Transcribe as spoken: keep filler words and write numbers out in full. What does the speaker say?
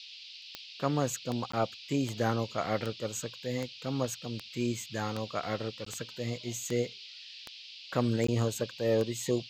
कम से कम आप तीस दानों का ऑर्डर कर सकते हैं, कम से कम तीस दानों का ऑर्डर कर सकते हैं, इससे कम नहीं हो सकता है और इससे